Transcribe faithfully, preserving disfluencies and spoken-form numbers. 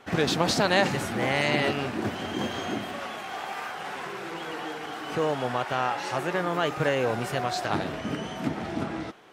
プレーしましたね。ですね、うん、今日もまた外れのないプレーを見せました。はい。